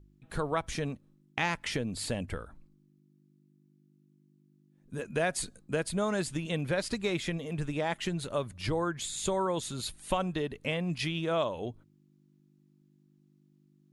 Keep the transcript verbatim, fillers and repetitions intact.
Corruption Action Center. That's that's known as the Investigation into the Actions of George Soros's funded N G O,